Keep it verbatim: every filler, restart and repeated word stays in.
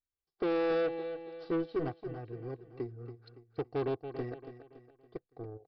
と通じなくなるよっていうところって結構